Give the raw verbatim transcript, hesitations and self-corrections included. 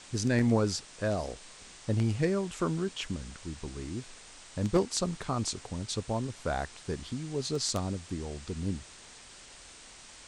His name was El, and he hailed from Richmond, we believe, and built some consequence upon the fact that he was a son of the Old Dominion.